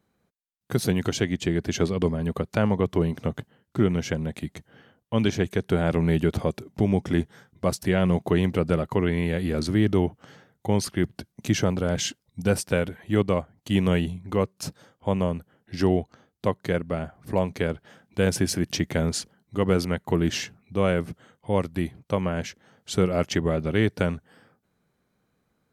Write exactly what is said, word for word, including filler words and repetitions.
Köszönjük a segítséget és az adományokat támogatóinknak, különösen nekik. Andris egy kettő három négy öt hat, Pumukli, Bastiano Coimbra della Coronia y Azevedo, Conscript, Kisandrás, Dester, Joda, Kínai, Gatz, Hanan, Zsó, Takkerbá, Flanker, Dancy Sweet Chickens, Gabez Mekkolis, Daev, Hardi, Tamás, Sir Archibald a Réten,